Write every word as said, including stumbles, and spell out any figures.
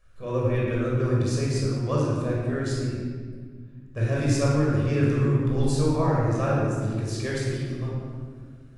Although he had been unwilling to say so, was in fact very sleepy. The heavy summer and the heat of the room pulled so hard on his eyelids that he could scarcely keep them up.